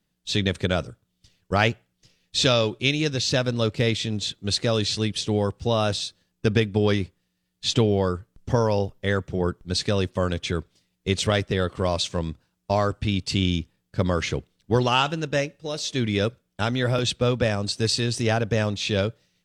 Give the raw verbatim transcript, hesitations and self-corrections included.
significant other, right? So any of the seven locations, Miskelly Sleep Store, plus the Big Boy Store, Pearl Airport, Miskelly Furniture, it's right there across from R P T Commercial. We're live in the Bank Plus studio. I'm your host, Bo Bounds. This is the Out of Bounds Show.